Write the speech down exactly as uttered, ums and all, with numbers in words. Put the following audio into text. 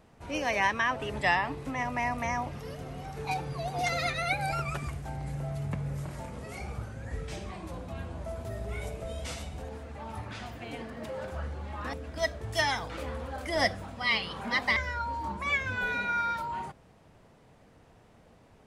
呢個又係貓店長，喵喵喵。Good girl, good， 喂，我打。